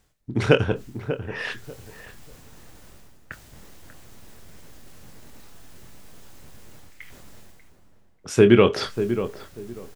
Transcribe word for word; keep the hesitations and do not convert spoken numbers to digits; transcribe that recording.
Sebirot. Sebirot.